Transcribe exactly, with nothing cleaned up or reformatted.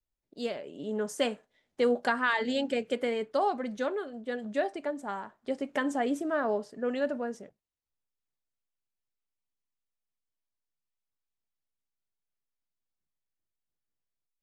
Y, eh, y no sé, te buscas a alguien que, que te dé todo, pero yo no, yo, yo estoy cansada, yo estoy cansadísima de vos, lo único que te puedo decir.